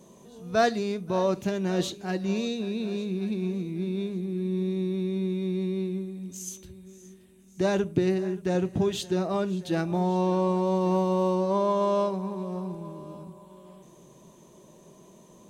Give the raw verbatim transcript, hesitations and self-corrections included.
ولی باطنش علیست. در به در پشت آن جمال